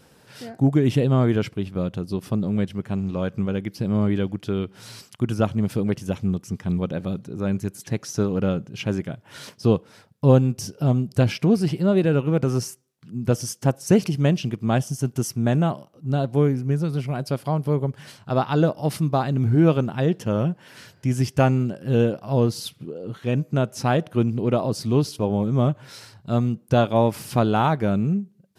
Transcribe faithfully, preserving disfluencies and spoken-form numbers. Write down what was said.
Ja. Google ich ja immer mal wieder Sprichwörter, so von irgendwelchen bekannten Leuten, weil da gibt es ja immer mal wieder gute, gute Sachen, die man für irgendwelche Sachen nutzen kann, whatever, seien es jetzt Texte oder scheißegal. So, und ähm, da stoße ich immer wieder darüber, dass es, dass es tatsächlich Menschen gibt, meistens sind das Männer, na, wohl, mir sind schon ein, zwei Frauen vorgekommen, aber alle offenbar in einem höheren Alter, die sich dann äh, aus Rentnerzeitgründen oder aus Lust, warum auch immer, ähm, darauf verlagern,